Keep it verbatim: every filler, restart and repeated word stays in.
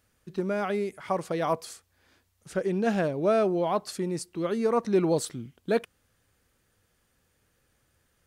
اجتماعي حرفي عطف، فإنها واو عطف استعيرت للوصل، لكن